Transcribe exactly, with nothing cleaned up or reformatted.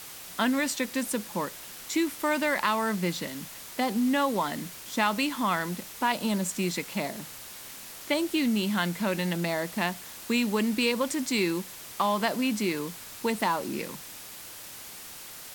unrestricted support to further our vision that no one shall be harmed by anesthesia care. Thank you, Nihon Kohden America. We wouldn't be able to do all that we do without you.